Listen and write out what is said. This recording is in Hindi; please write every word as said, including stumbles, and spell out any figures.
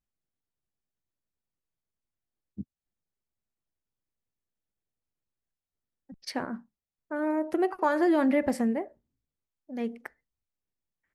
अच्छा। अ, तुम्हें कौन सा जॉनर पसंद है? लाइक